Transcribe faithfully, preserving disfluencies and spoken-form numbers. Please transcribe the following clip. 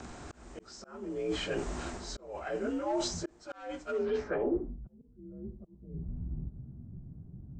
examination. So I don't know, sit tight and listen.